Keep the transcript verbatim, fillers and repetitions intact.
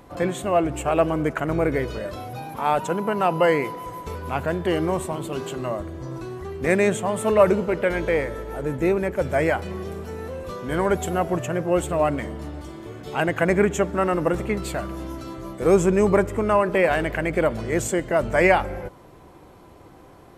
తెలిసిన వాళ్ళు చాలామంది కనుమరుగైపోయారు. ఆ చనిపోయిన అబ్బాయి నాకంటే ఎన్నో సంవత్సరాలు చిన్నవాడు. నేను ఈ సంవత్సరంలో అడుగు పెట్టానంటే అది దేవుని యొక్క దయ. నేను కూడా చిన్నప్పుడు చనిపోవాల్సిన వాడిని. ఆయన కనికరి చొప్పున నన్ను బ్రతికించాడు. ఈరోజు నువ్వు బ్రతికున్నావంటే ఆయన కనికరము, యేసు యొక్క దయ.